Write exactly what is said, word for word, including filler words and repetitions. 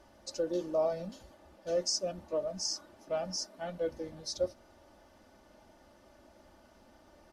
He studied law in Aix-en-Provence, France and at the University of Toulouse.